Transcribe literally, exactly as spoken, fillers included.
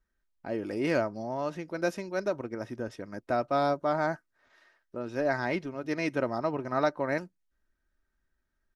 Ah, yo le dije, vamos cincuenta cincuenta porque la situación no está para... Pa, pa- entonces, ajá, y tú no tienes y tu hermano, ¿por qué no hablas con él?